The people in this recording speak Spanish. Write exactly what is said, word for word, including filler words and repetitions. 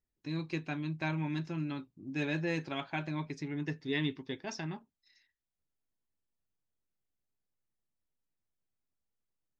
Tengo que también dar momentos, no, de vez de trabajar, tengo que simplemente estudiar en mi propia casa, ¿no?